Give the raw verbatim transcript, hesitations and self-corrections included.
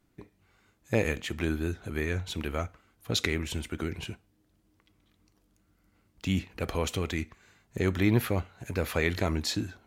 er alt jo blevet ved at være, som det var fra skabelsens begyndelse. De, der påstår det, er jo blinde for, at der fra ældgammel tid